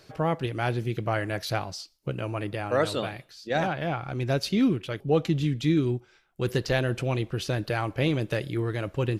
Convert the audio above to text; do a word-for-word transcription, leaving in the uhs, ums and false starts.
property. Imagine if you could buy your next house with no money down and no banks. Yeah. yeah. Yeah. I mean, that's huge. Like, what could you do with the ten or twenty percent down payment that you were going to put into